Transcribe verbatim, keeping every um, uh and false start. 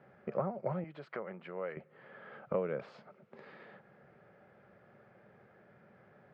Why don't, why don't you just go enjoy Otis?